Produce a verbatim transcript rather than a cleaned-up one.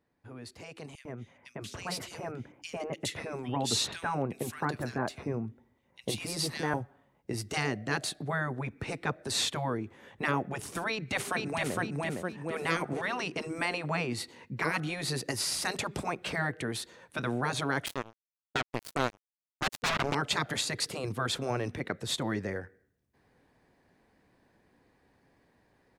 who has taken him and placed him in a tomb, rolled a stone in front of that tomb. And Jesus now is dead. That's where we pick up the story. Now, with three different women, women who now really, in many ways, God uses as center point characters for the resurrection. Let's go to Mark chapter sixteen, verse one, and pick up the story there.